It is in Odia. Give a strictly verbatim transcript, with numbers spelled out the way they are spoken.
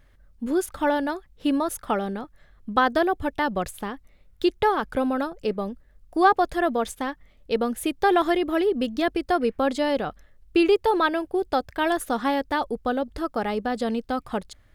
ଭୂସ୍ଖଳନ, ହିମସ୍ଖଳନ, ବାଦଲଫଟା ବର୍ଷା, କୀଟ ଆକ୍ରମଣ ଏବଂ କୁଆପଥର ବର୍ଷା ଏବଂ ଶୀତ ଲହରୀ ଭଳି ବିଜ୍ଞାପିତ ବିପର୍ଯ୍ୟୟର ପୀଡ଼ିତମାନଙ୍କୁ ତତ୍କାଳ ସହାୟତା ଉପଲବ୍ଧ କରାଇବା ଜନିତ ଖର୍ଚ୍ଚ